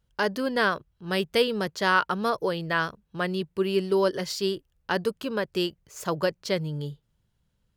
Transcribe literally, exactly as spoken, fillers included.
ꯑꯗꯨꯅ ꯃꯩꯇꯩ ꯃꯆꯥ ꯑꯃ ꯑꯣꯏꯅ ꯃꯅꯤꯄꯨꯔꯤ ꯂꯣꯜ ꯑꯁꯤ ꯑꯗꯨꯛꯀꯤ ꯃꯇꯤꯛ ꯁꯧꯒꯠꯆꯅꯤꯡꯢ꯫